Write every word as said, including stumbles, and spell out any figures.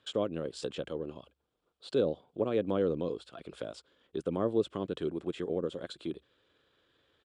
Extraordinary, said Chateau Renaud. Still, what I admire the most, I confess, is the marvelous promptitude with which your orders are executed.